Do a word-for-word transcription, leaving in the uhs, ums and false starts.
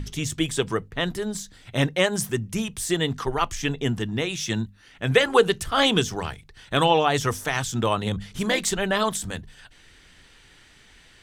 He speaks of repentance and ends the deep sin and corruption in the nation. And then when the time is right and all eyes are fastened on him, he makes an announcement.